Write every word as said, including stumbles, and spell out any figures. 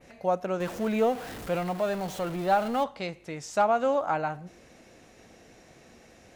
cuatro de julio, pero no podemos olvidarnos que este sábado a las